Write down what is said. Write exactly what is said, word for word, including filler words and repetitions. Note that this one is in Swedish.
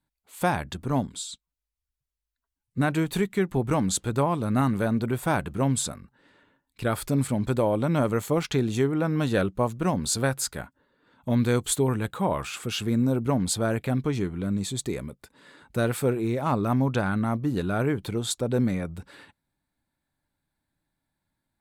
Färdbroms. När du trycker på bromspedalen använder du färdbromsen. Kraften från pedalen överförs till hjulen med hjälp av bromsvätska. Om det uppstår läckage försvinner bromsverkan på hjulen i systemet. Därför är alla moderna bilar utrustade med